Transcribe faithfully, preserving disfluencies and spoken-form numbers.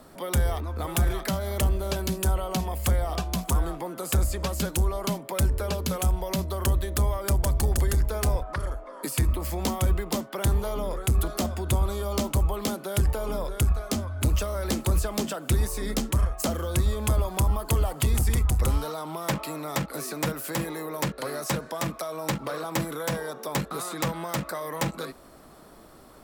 pelea. La más rica de grande, de niña era la más fea. Mami, ponte sexy pa' ese culo rompértelo. Te lambo los dos rotitos babios pa' escupírtelo. Y si tú fumas, baby, pues préndelo. Tú estás putón y yo loco por metértelo. Mucha delincuencia, mucha crisis. Se arrodilla y me lo mama con la Yeezy. Prende la máquina, enciende el Philly Blond. Oiga ese pantalón, baila mi reggaetón. Yo soy lo más cabrón de